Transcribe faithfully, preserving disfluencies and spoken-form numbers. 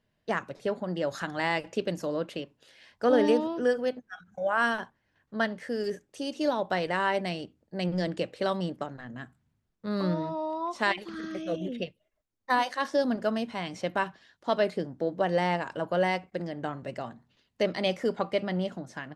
อยากไปเที่ยวคนเดียวครั้งแรกที่เป็นโซโล่ทริปก็อ๋อเลยเลือกเลือกเวียดนามเพราะว่ามันคือที่ที่เราไปได้ในในเงินเก็บที่เรามีตอนนั้นอะอืมอ๋อใช่เข้าใจที่เป็นโซโล่ทริปใช่ค่าเครื่องมันก็ไม่แพงใช่ปะพอไปถึงปุ๊บวันแรกอะเราก็แลกเป็นเงินดอลไปก่อนเต็มอันนี้คือ พ็อกเก็ต มันนี่ ของฉัน